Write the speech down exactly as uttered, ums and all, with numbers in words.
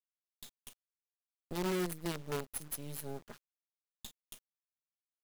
Wednesday bụ etiti izu ụka.